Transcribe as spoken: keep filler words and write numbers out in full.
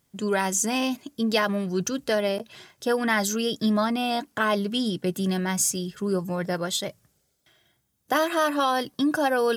دور از ذهن این گمان وجود داره که اون از روی ایمان قلبی به دین مسیح روی آورده باشه. در هر حال این کارول